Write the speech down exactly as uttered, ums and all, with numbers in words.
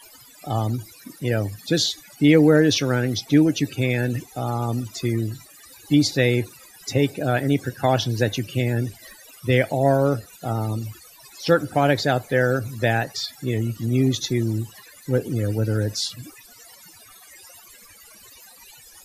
Um, you know, just be aware of your surroundings. Do what you can um, to be safe. Take uh, any precautions that you can. There are um, certain products out there that you know you can use to, you know, whether it's